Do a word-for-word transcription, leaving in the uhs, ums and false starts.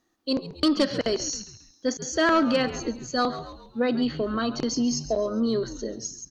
In interphase, the cell gets itself ready for mitosis or meiosis.